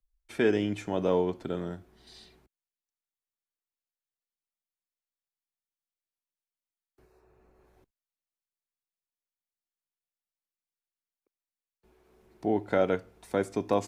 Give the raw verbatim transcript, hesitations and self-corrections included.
diferente uma da outra, né? Pô, cara, faz total